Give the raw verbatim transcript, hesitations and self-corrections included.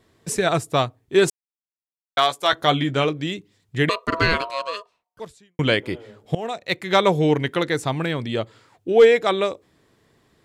ਸਿਆਸਤ ਇਹ ਸਿਆਸਤ ਅਕਾਲੀ ਦਲ ਦੀ ਜਿਹੜੀ ਪ੍ਰਧਾਨਗੀ ਦੀ ਕੁਰਸੀ ਨੂੰ ਲੈ ਕੇ ਹੁਣ ਇੱਕ ਗੱਲ ਹੋਰ ਨਿਕਲ ਕੇ ਸਾਹਮਣੇ ਆਉਂਦੀ ਆ। ਉਹ ਇਹ ਗੱਲ